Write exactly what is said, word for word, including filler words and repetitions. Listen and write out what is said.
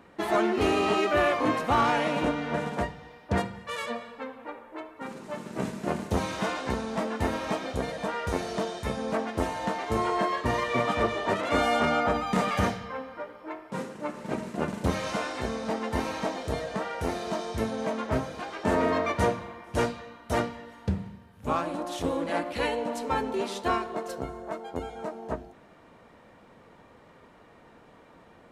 Von Liebe und Wein. Weit schon erkennt man die Stadt.